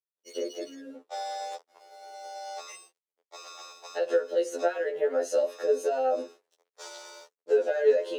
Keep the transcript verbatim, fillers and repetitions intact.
I had to replace the battery here myself because um, the battery that keeps